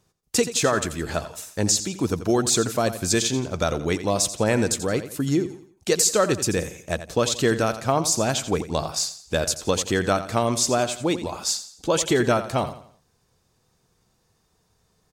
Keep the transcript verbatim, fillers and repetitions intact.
Take charge of your health and speak with a board-certified physician about a weight loss plan that's right for you. Get started today at plushcare.com slash weight loss. That's plushcare.com slash weight loss. plushcare dot com.